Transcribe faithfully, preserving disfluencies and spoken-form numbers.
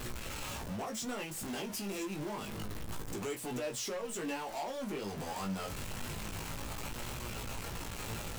March ninth, nineteen eighty-one. The Grateful Dead shows are now all available on the